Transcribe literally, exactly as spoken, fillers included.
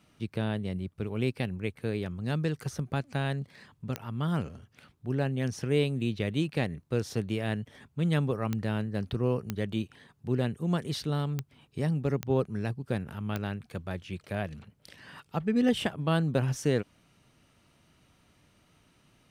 jika yang diperolehkan mereka yang mengambil kesempatan beramal. Bulan yang sering dijadikan persediaan menyambut Ramadan dan turut menjadi bulan umat Islam yang berebut melakukan amalan kebajikan. Apabila Syakban berhasil